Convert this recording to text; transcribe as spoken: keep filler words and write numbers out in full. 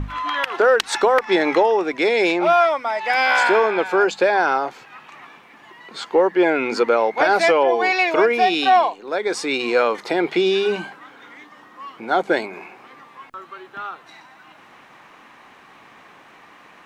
Third Scorpion goal of the game. Oh my God! Still in the first half. Scorpions of El Paso three, Legacy of Tempe nothing.